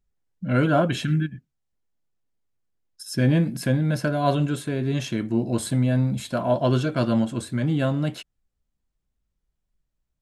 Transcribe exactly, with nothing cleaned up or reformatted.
Öyle abi şimdi senin senin mesela az önce söylediğin şey bu Osimhen işte al- alacak adam Osimhen'i yanına